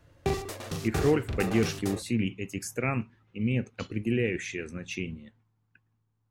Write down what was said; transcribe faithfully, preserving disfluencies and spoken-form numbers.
Их роль в поддержке усилий этих стран имеет определяющее значение.